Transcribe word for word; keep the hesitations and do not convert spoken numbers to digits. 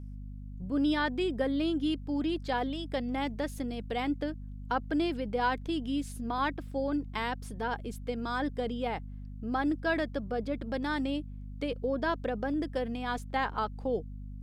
बुनियादी गल्लें गी पूरी चाल्लीं कन्नै दस्सने परैंत्त, अपने विद्यार्थी गी स्मार्टफोन ऐप्स दा इस्तेमाल करियै मनघड़त बजट बनाने ते ओह्दा प्रबंध करने आस्तै आखो।